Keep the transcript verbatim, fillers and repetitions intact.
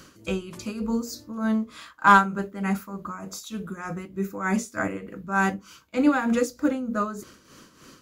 a tablespoon, um, but then I forgot to grab it before I started. But anyway, I'm just putting those